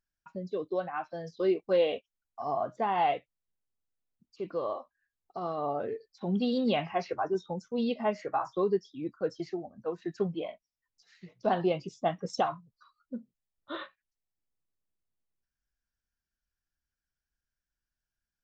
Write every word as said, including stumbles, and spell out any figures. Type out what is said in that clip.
分就多拿分，所以会呃在这个呃从第一年开始吧，就从初一开始吧，所有的体育课其实我们都是重点就是锻炼这三个项目。